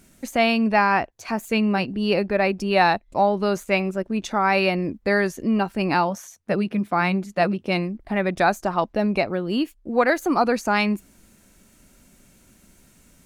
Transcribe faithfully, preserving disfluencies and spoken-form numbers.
saying that testing might be a good idea, all those things, like we try and there's nothing else that we can find that we can kind of adjust to help them get relief. What are some other signs?